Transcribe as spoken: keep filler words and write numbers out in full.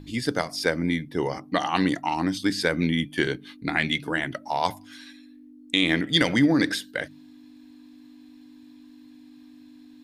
he's about seventy to, uh, I mean, honestly, seventy to ninety grand off. And, you know, we weren't expecting